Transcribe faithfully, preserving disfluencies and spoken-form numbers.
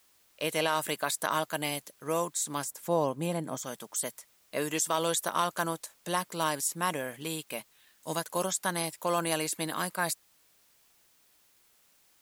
Etelä-Afrikasta alkaneet Rhodes Must Fall-mielenosoitukset ja Yhdysvalloista alkanut Black Lives Matter-liike ovat korostaneet kolonialismin aikaista